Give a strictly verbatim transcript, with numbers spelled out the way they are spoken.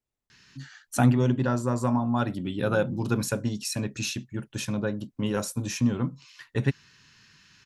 Sanki böyle biraz daha zaman var gibi ya da burada mesela bir iki sene pişip yurt dışına da gitmeyi aslında düşünüyorum. E peki